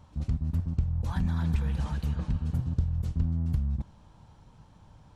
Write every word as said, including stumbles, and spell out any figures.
one hundred audio.